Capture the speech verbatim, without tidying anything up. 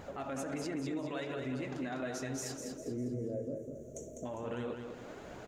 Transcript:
आप ऐसा कीजिए न्यू अप्लाई कर दीजिए नया लाइसेंस और